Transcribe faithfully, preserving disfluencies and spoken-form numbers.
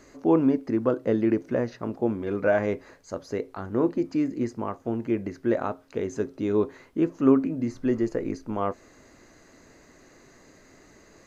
Smartphone में triple LED flash हमको मिल रहा है। सबसे अनोखी चीज़ इस स्मार्टफोन की डिस्प्ले आप कह सकती हो। ये फ्लोटिंग डिस्प्ले जैसा स्मार्ट